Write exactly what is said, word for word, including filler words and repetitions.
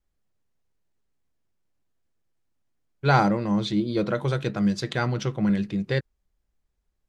Claro, no, sí. Y otra cosa que también se queda mucho como en el tintero